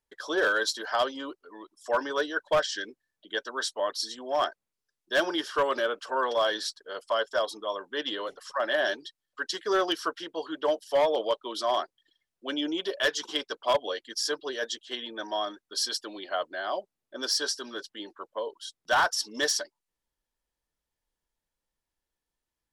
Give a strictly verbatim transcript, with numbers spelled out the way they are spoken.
clear as to how you formulate your question to get the responses you want. Then when you throw an editorialized uh, five thousand dollars video at the front end, particularly for people who don't follow what goes on, when you need to educate the public, it's simply educating them on the system we have now and the system that's being proposed. That's missing.